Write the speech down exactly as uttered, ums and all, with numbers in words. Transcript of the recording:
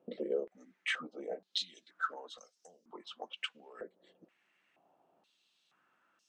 live truly I did because I always wanted to work.